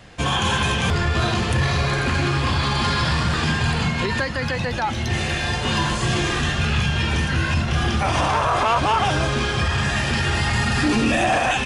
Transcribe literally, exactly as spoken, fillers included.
いたいたいたいたいた。うめえ。